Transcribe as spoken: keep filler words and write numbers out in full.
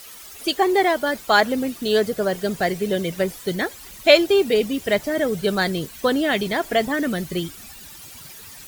సికందరాబాద్ parliament నియోజకవర్గం పరిధిలో నిర్వహిస్తున్న హెల్తీ బేబీ ప్రచార ఉద్యమాన్ని కొనియాడిన ప్రధానమంత్రి.